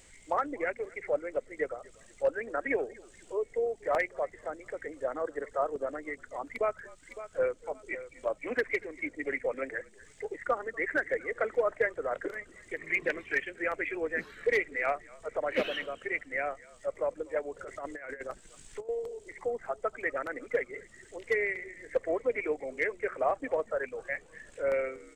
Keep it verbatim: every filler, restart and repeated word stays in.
मान लिया कि उनकी फॉलोइंग अपनी जगह, फॉलोइंग ना भी हो तो, तो क्या एक पाकिस्तानी का कहीं जाना और गिरफ्तार हो जाना ये एक आम सी बात है। बावजूद इसके कि उनकी इतनी बड़ी फॉलोइंग है तो इसका हमें देखना चाहिए। कल को आप क्या इंतजार कर रहे हैं कि स्ट्रीट डेमोन्स्ट्रेशन यहाँ पे शुरू हो जाए, फिर एक नया तमाशा बनेगा, फिर एक नया प्रॉब्लम या वोट का सामने आ जाएगा। तो इसको उस हद तक ले जाना नहीं चाहिए। उनके सपोर्ट में भी लोग होंगे, उनके खिलाफ भी बहुत सारे लोग हैं।